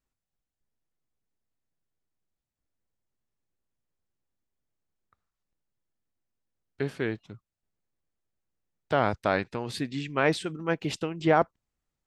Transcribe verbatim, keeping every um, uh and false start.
Perfeito. Tá, tá. Então você diz mais sobre uma questão de